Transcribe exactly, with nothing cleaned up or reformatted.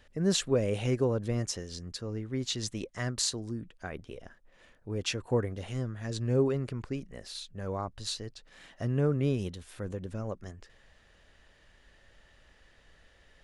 In this way, Hegel advances until he reaches the absolute idea, which, according to him, has no incompleteness, no opposite, and no need of further development.